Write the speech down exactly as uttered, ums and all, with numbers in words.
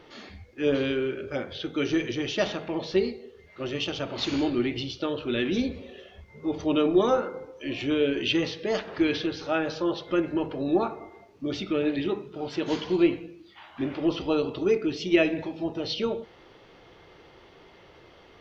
euh, enfin, ce que je, je cherche à penser, quand je cherche à penser le monde ou l'existence ou la vie, au fond de moi, je, j'espère que ce sera un sens pas uniquement pour moi, mais aussi que les autres pourront s'y retrouver. Mais ne pourront se retrouver que s'il y a une confrontation